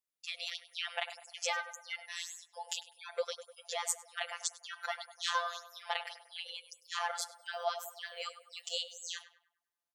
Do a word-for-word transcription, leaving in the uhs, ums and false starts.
jadi hanya mereka saja dan mungkin dengan jasa mereka tanyakan hal yang mereka lain harus membawa value bagi